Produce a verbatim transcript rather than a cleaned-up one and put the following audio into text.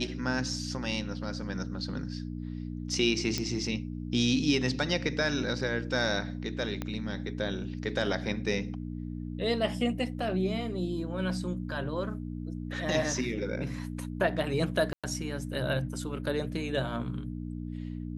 más o menos, más o menos, más o menos. Sí, sí, sí, sí, sí. Y, y en España, ¿qué tal? O sea, ahorita, ¿qué tal el clima? ¿Qué tal, qué tal la gente? Eh, la gente está bien y bueno, hace un calor. eh, Sí, ¿verdad? Está caliente casi, está está súper caliente y da,